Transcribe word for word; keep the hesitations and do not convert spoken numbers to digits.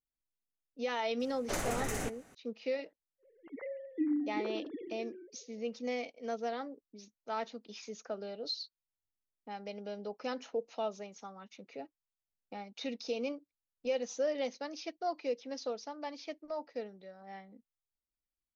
Ya emin ol istemezsin. Çünkü yani hem sizinkine nazaran biz daha çok işsiz kalıyoruz. Yani benim bölümde okuyan çok fazla insan var çünkü. Yani Türkiye'nin yarısı resmen işletme okuyor. Kime sorsam ben işletme okuyorum diyor yani.